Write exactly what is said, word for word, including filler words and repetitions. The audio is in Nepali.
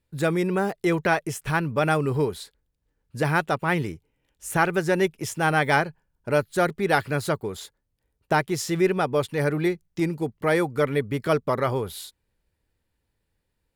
जमिनमा एउटा स्थान बनाउनुहोस् जहाँ तपाईँले सार्वजनिक स्नानगार र चर्पी राख्न सकोस्, ताकि शिविरमा बस्नेहरूले तिनको प्रयोग गर्ने विकल्प रहोस्।